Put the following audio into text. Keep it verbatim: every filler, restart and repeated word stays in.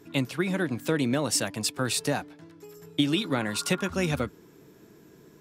in three hundred thirty milliseconds per step. Elite runners typically have a